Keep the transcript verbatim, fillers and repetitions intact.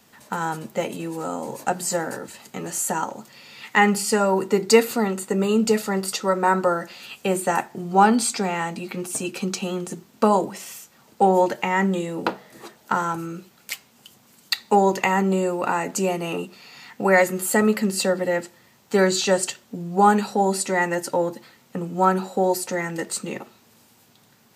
um, that you will observe in a cell. And so the difference, the main difference to remember is that one strand you can see contains both old and new, um, old and new uh, D N A, whereas in semi-conservative, there's just one whole strand that's old and one whole strand that's new.